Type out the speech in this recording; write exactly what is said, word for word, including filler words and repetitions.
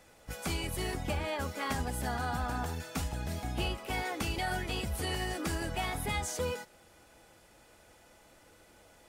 地図系を交わそう光のリズムが差し